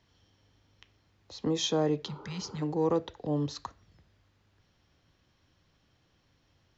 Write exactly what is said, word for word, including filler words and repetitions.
смешарики песня город омск